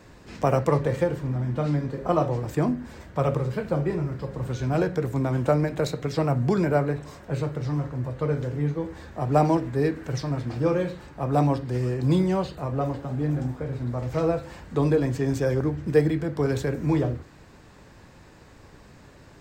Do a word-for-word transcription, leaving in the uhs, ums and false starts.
para proteger fundamentalmente a la población, para proteger también a nuestros profesionales, pero fundamentalmente a esas personas vulnerables, a esas personas con factores de riesgo. Hablamos de personas mayores, hablamos de niños, hablamos también de mujeres embarazadas, donde la incidencia de, gru- de gripe puede ser muy alta.